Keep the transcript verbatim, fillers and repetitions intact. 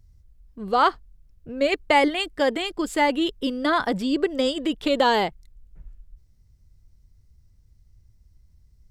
वाह्! में पैह्लें कदें कुसै गी इन्ना अजीब नेईं दिक्खे दा ऐ!